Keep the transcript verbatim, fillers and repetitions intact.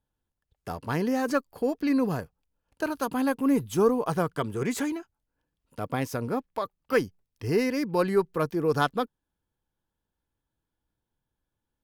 तपाईँले आज खोप लिनुभयो तर तपाईँलाई कुनै ज्वरो अथवा कमजोरी छैन। तपाईँसँग पक्कै धेरै बलियो प्रतिरोधात्मक